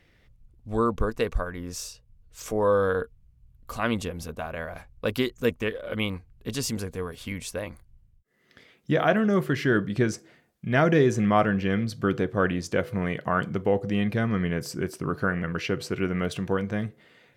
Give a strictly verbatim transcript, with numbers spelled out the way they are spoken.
were birthday parties for climbing gyms at that era. Like it, like they, I mean, it just seems like they were a huge thing. Yeah, I don't know for sure, because nowadays in modern gyms, birthday parties definitely aren't the bulk of the income. I mean, it's it's the recurring memberships that are the most important thing.